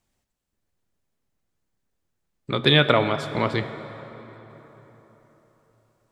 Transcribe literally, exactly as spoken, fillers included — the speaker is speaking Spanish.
No tenía traumas, ¿cómo así?